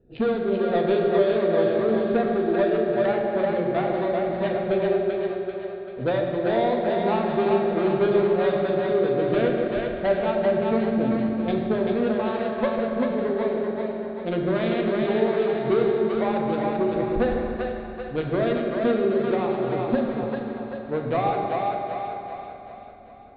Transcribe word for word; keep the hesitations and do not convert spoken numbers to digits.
Children of Israel were first separated back from the Babylonian captivity, that the wall had not been rebuilt as they should. The gates had not been strengthened. And so Nehemiah put the people to work in a grand, glorious building project to protect the great city of God, the temple where God, God,